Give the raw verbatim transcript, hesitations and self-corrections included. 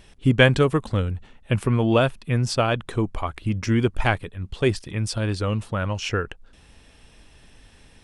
He bent over Clune, and from the left inside coat pocket he drew the packet and placed it inside his own flannel shirt.